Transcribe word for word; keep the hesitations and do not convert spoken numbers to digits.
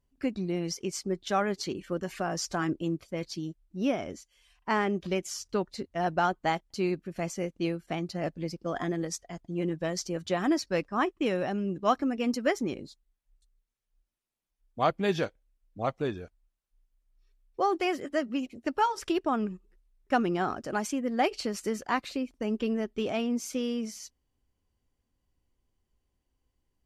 could lose its majority for the first time in thirty years. And let's talk to, about that to Professor Theo Venter, a political analyst at the University of Johannesburg. Hi, Theo, and welcome again to BizNews. My pleasure. My pleasure. Well, there's the, the polls keep on coming out, and I see the latest is actually thinking that the A N C's